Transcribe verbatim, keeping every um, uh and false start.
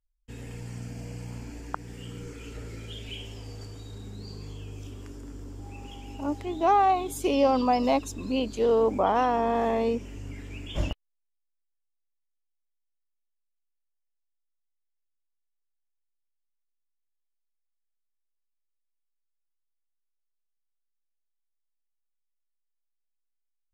Okay guys, see you on my next video. Bye.